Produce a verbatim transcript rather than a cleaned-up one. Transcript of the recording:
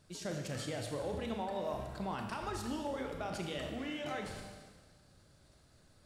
These treasure chests, yes. We're opening them all up. Come on. How much loot are we about to get? We are...